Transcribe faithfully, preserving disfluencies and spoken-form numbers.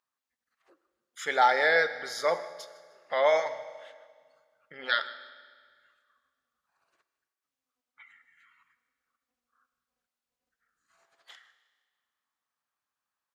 في الأعياد بالظبط. اه يعني